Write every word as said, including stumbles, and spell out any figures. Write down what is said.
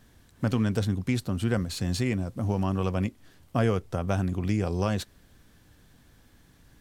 Mä tunnen tässä niin kuin piston sydämessäni siinä, että mä huomaan olevani ajoittain vähän niin kuin liian laiska.